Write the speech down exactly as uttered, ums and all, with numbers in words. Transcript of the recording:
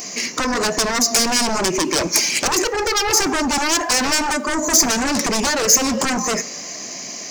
como decimos en el municipio. En este punto vamos a continuar hablando con José Manuel Triguero, es el concejal